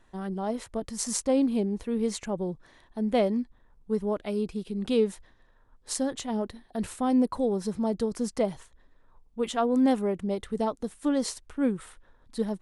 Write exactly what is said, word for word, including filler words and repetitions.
in life but to sustain him through his trouble, and then, with what aid he can give, search out and find the cause of my daughter's death, which I will never admit without the fullest proof to have